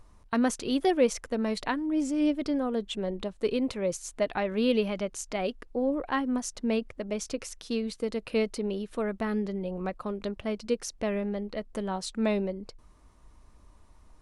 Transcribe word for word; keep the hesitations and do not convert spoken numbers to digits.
I must either risk the most unreserved acknowledgment of the interests that I really had at stake, or I must make the best excuse that occurred to me for abandoning my contemplated experiment at the last moment.